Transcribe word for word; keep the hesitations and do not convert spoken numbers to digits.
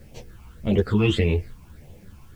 under collision.